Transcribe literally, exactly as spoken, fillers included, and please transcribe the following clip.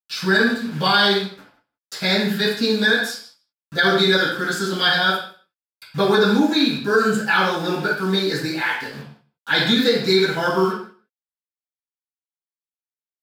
trimmed by ten, fifteen minutes. That would be another criticism I have. But where the movie burns out a little bit for me is the acting. I do think David Harbour